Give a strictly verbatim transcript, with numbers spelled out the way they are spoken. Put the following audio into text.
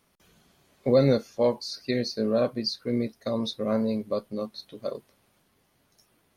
When a fox hears a rabbit scream it comes running, but not to help.